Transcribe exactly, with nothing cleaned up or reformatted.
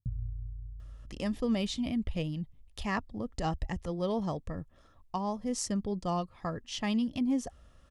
The inflammation and pain, Cap looked up at the little helper, all his simple dog heart shining in his